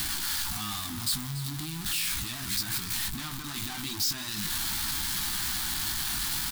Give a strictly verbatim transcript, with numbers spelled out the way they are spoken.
Um, that's one of the damage. Yeah, exactly. Now, but like that being said,